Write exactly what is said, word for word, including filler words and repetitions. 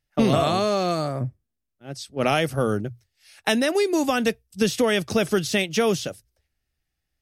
Hello. Oh. That's what I've heard. And then we move on to the story of Clifford Saint Joseph.